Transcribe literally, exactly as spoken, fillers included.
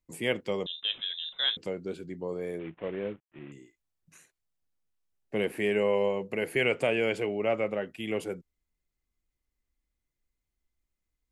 conciertos, de, de ese tipo de, de historias y prefiero prefiero estar yo de segurata tranquilo.